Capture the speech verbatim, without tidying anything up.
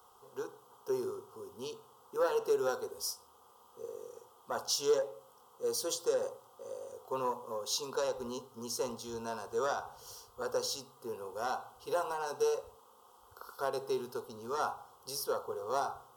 るというふうに言われているわけです。えーまあ、知恵、えー、そして、えー、この新化訳にせんじゅうななでは私っていうのがひらがなで書かれているときには実はこれは